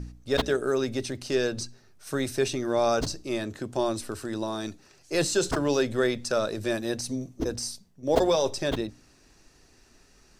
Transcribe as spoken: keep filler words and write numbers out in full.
Get there early, get your kids free fishing rods and coupons for free line. It's just a really great uh, event. It's it's more well attended.